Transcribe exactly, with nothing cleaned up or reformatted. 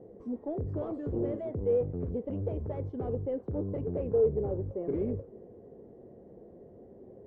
com câmbio C V T de trinta e sete mil e novecentos por trinta e dois mil e novecentos.